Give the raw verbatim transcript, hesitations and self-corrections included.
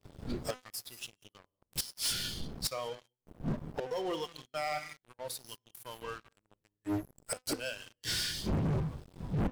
our Constitution, you know. So, although we're looking back, we're also looking forward and looking at today.